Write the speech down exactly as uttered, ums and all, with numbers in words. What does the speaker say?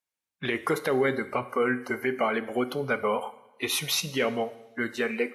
Les Costaouët de Paimpol devaient parler breton d'abord, et subsidiairement le dialecte